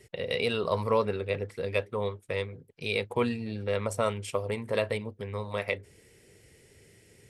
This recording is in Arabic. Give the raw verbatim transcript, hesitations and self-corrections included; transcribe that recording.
ايه الامراض اللي جات جات لهم، فاهم؟ إيه كل مثلا شهرين ثلاثه يموت منهم واحد.